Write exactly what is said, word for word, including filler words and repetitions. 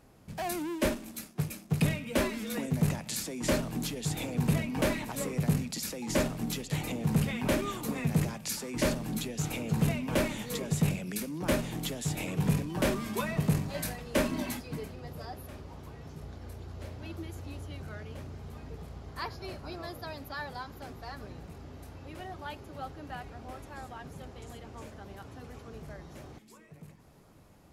When I got to say something, just hand me the mic. I said I need to say something, just hand me the mic. When I got to say something, just hand me the mic. Just hand me the mic. Just hand me the mic. Hey Bernie, we missed you. Did you miss us? We've missed you too, Bernie. Actually, we missed our entire Limestone family. We would like to welcome back our whole entire Limestone family to homecoming October twenty-first.